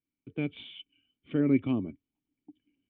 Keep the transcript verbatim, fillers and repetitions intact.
but that's fairly common.